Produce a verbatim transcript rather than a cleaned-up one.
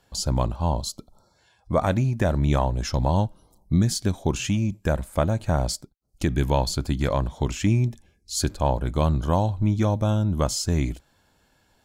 آسمان هاست و علی در میان شما مثل خورشید در فلک است که به واسطه آن خورشید ستارگان راه می‌یابند و سیر.